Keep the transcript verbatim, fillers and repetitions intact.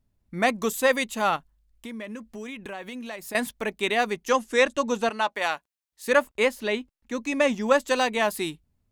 ਮੈਂ ਗੁੱਸੇ ਵਿੱਚ ਹਾਂ ਕਿ ਮੈਨੂੰ ਪੂਰੀ ਡਰਾਈਵਿੰਗ ਲਾਇਸੈਂਸ ਪ੍ਰਕਿਰਿਆ ਵਿੱਚੋਂ ਫਿਰ ਤੋਂ ਗੁਜ਼ਰਨਾ ਪਿਆ ਸਿਰਫ਼ ਇਸ ਲਈ ਕਿਉਂਕਿ ਮੈਂ ਯੂ ਐੱਸ ਚਲਾ ਗਿਆ ਸੀ।